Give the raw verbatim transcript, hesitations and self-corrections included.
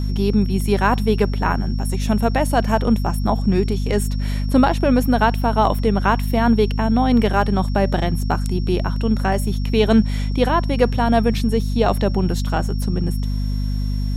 geben, wie sie Radwege planen, was sich schon verbessert hat und was noch nötig ist. Zum Beispiel müssen Radfahrer auf dem Radfernweg R neun gerade noch bei Brenzbach die B achtunddreißig queren. Die Radwegeplaner wünschen sich hier auf der Bundesstraße zumindest